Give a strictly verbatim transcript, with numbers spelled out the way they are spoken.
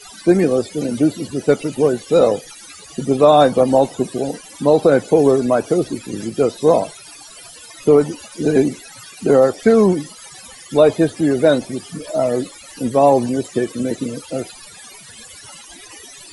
stimulus that induces the tetraploid cell to divide by multiple multipolar mitosis, as we just saw. So it, they, there are two life history events which are involved in this case in making us